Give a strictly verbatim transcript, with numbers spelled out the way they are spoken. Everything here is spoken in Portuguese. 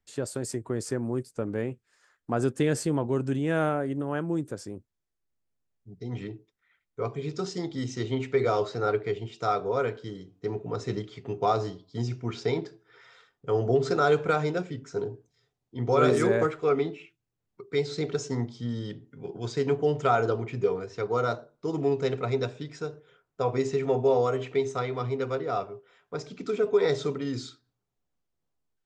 de ações sem conhecer muito também. Mas eu tenho, assim, uma gordurinha e não é muita, assim. Entendi. Eu acredito, assim, que se a gente pegar o cenário que a gente está agora, que temos uma Selic com quase quinze por cento, é um bom cenário para renda fixa, né? Embora pois eu, é. particularmente, penso sempre assim, que você ir no contrário da multidão, né? Se agora todo mundo está indo para renda fixa, talvez seja uma boa hora de pensar em uma renda variável. Mas o que, que tu já conhece sobre isso?